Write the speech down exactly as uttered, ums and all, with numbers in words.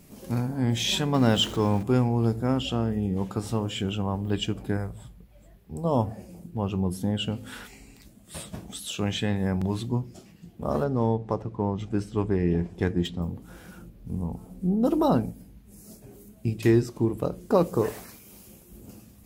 Siemaneczko, byłem u lekarza i okazało się, że mam leciutkie, no może mocniejsze wstrząsienie mózgu, ale no patokołcz wyzdrowieje kiedyś tam, no normalnie. I gdzie jest kurwa Koko?